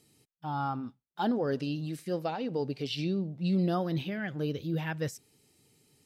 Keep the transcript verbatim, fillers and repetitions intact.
um, unworthy. You feel valuable because you, you know, inherently that you have this